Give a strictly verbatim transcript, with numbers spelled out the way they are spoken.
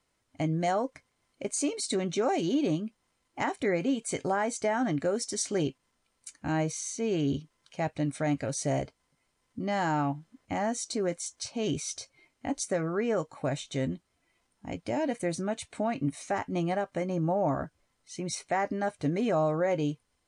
And milk? It seems to enjoy eating. After it eats, it lies down and goes to sleep." "I see," Captain Franco said. "Now, as to its taste, that's the real question. I doubt if there's much point in fattening it up any more. Seems fat enough to me already.